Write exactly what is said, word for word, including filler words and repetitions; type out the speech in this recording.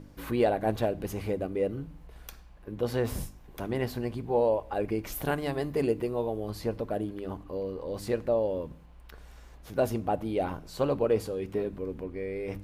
Fui a la cancha del P S G también. Entonces también es un equipo al que extrañamente le tengo como cierto cariño o, o cierto, cierta simpatía. Solo por eso, ¿viste? Por, porque